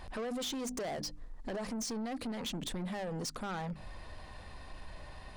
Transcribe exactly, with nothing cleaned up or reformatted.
However, she is dead, and I can see no connection between her and this crime.